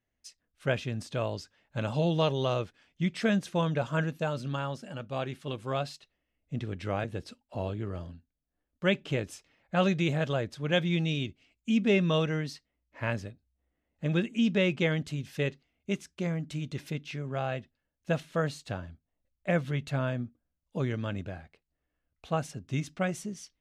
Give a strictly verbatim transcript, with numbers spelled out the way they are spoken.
fresh installs, and a whole lot of love, you transformed one hundred thousand miles and a body full of rust into a drive that's all your own. Brake kits, L E D headlights, whatever you need, eBay Motors has it. And with eBay Guaranteed Fit, it's guaranteed to fit your ride the first time, every time, or your money back. Plus, at these prices,